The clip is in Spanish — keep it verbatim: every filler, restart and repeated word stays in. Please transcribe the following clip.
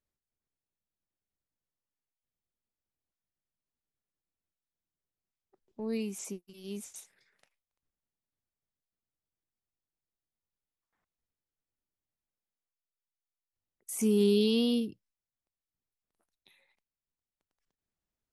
Uy, sí, s- sí,